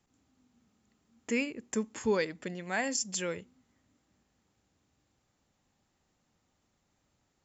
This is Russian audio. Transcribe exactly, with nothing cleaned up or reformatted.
ты тупой понимаешь джой